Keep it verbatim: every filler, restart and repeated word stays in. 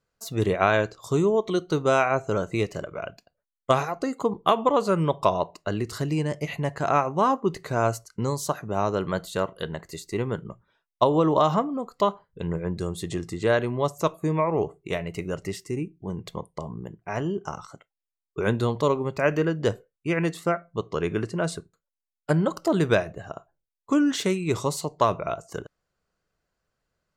برعاية خيوط للطباعة ثلاثية الأبعاد. راح أعطيكم أبرز النقاط اللي تخلينا إحنا كأعضاء بودكاست ننصح بهذا المتجر إنك تشتري منه. أول وأهم نقطة إنه عندهم سجل تجاري موثق فيه معروف، يعني تقدر تشتري وإنت مطمن على الآخر. وعندهم طرق متعددة للدفع، يعني ادفع بالطريقة اللي تناسبك. النقطة اللي بعدها كل شيء يخص الطابعات